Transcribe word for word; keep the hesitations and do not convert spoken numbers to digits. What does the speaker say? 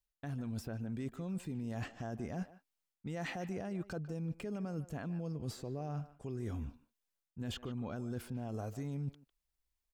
أهلا وسهلا بكم في مياه هادئة. مياه هادئة يقدم كلمة للتأمل والصلاة كل يوم. نشكر مؤلفنا العظيم